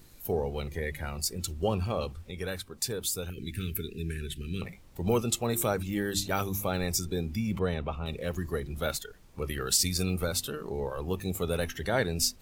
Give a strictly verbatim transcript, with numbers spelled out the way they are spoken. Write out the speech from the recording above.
four oh one k accounts into one hub and get expert tips that help me confidently manage my money. For more than twenty-five years, Yahoo Finance has been the brand behind every great investor. Whether you're a seasoned investor or are looking for that extra guidance,